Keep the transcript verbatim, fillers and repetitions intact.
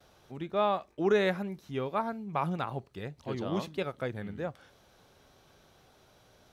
우리가 올해 한 기여가 한 사십구 개, 거의 그렇죠. 오십 개 가까이 되는데요.